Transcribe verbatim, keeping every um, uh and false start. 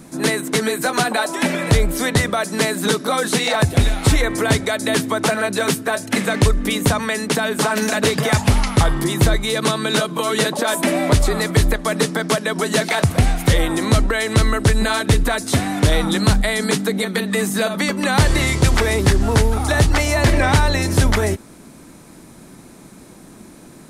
Let's give me some of that. Thinks with the badness, look how she at. Shape like a death, but I not just that. It's a good piece of mentals under the cap. A piece of game, and me love how you chat. Watching every step of the paper, the way you got. Staying in my brain, memory not detached. Mainly my aim is to give it this love. If not, dig the way you move. Let me acknowledge the way